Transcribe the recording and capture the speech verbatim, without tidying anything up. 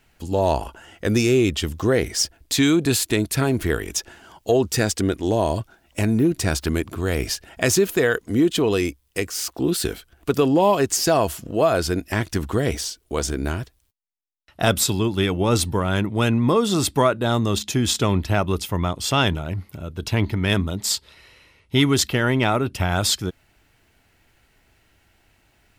law, and the age of grace, two distinct time periods, Old Testament law and New Testament grace, as if they're mutually exclusive. But the law itself was an act of grace, was it not? Absolutely it was, Brian. When Moses brought down those two stone tablets from Mount Sinai, uh, the Ten Commandments, he was carrying out a task that